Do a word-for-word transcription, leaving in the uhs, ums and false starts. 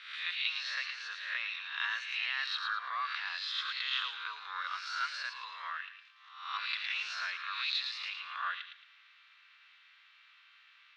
fifteen seconds of fame as the ads were broadcast to a digital billboard on Sunset Boulevard. On the campaign site, Norwegians taking part.